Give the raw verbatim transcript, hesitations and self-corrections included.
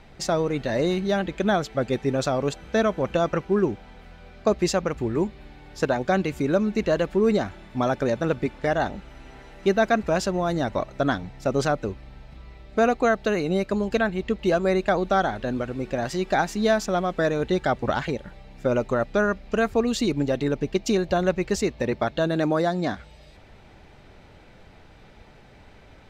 Sauridae yang dikenal sebagai dinosaurus teropoda berbulu. Kok bisa berbulu? Sedangkan di film tidak ada bulunya, malah kelihatan lebih garang. Kita akan bahas semuanya kok, tenang, satu-satu. Velociraptor ini kemungkinan hidup di Amerika Utara dan bermigrasi ke Asia selama periode Kapur akhir. Velociraptor berevolusi menjadi lebih kecil dan lebih gesit daripada nenek moyangnya.